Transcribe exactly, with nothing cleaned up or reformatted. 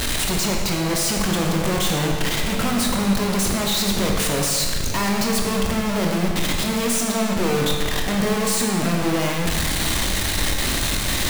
Detecting the secret of the grotto, he consequently dispatched his breakfast, and his boat being ready, he hastened on board, and they were soon under way.